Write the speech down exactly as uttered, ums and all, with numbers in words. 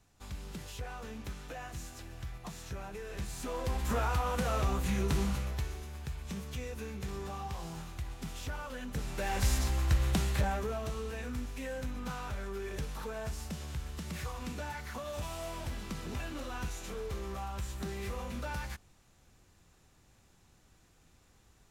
Shouting the best, Australia is so proud of you. You've given your all. Shouting the best, Paralympian, my request. Come back home, win the last hurrahs free. Come back.